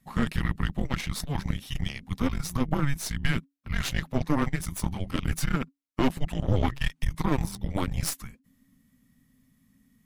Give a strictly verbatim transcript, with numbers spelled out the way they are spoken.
Хакеры при помощи сложной химии пытались добавить себе лишних полтора месяца долголетия, а футурологи и трансгуманисты